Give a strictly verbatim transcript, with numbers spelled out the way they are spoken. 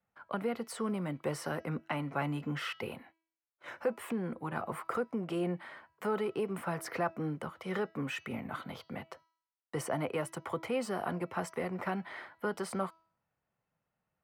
und werde zunehmend besser im einbeinigen Stehen. Hüpfen oder auf Krücken gehen würde ebenfalls klappen, doch die Rippen spielen noch nicht mit. Bis eine erste Prothese angepasst werden kann, wird es noch